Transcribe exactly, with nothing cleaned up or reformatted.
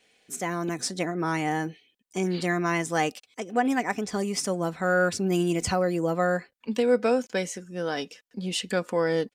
down next to Jeremiah. And Jeremiah's like, wasn't he like, I can tell you still love her, or something, you need to tell her you love her? They were both basically like, you should go for it.